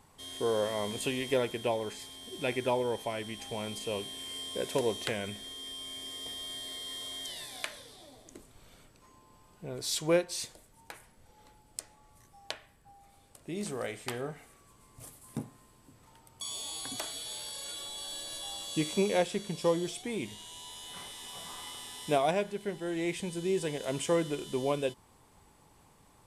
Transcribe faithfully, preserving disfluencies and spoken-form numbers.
For um, so you get like a dollar, like a dollar or five each one. So a total of ten. And the switch. These right here. You can actually control your speed. Now I have different variations of these. I'm showing the, the one that